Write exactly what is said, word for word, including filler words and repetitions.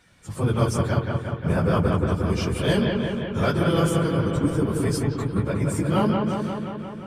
צפון ללא הפסקה, מאה וארבע נקודה חמש אף אם, רדיו ללא הפסקה גם בטוויטר, בפייסבוק ובאינסטגרם.